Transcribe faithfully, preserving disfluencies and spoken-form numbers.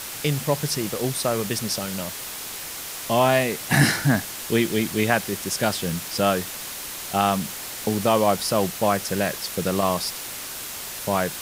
in property, but also a business owner? I we, we, we had this discussion. So um, although I've sold buy-to-lets for the last five